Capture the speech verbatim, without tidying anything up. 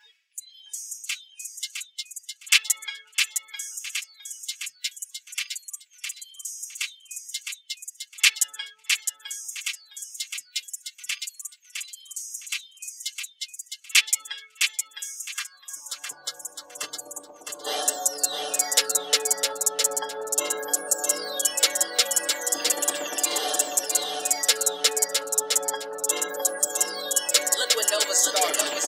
Nova Star, Nova